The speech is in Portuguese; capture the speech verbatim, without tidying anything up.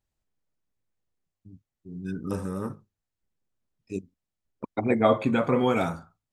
Aham. É legal que dá para morar.